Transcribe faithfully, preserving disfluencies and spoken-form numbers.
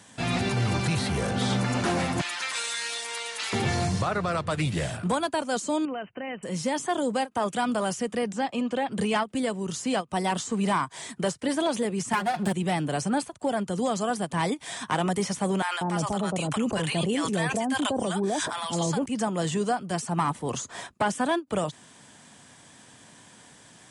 Notícies. Bàrbara Padilla. Bona tarda, són les tres. Ja s'ha reobert el tram de la C tretze entre Rialp i Llavorsí, al Pallars Sobirà. Després de l'esllavissada de divendres. Han estat quaranta-dues hores de tall. Ara mateix s'està donant pas alternatiu per un carril i el trànsit es regula en els dos sentits amb l'ajuda de semàfors. Passaran, però...